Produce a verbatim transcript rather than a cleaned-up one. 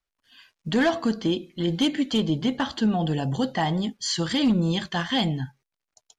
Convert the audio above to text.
De leur côté, les députés des départements de la Bretagne se réunirent à Rennes.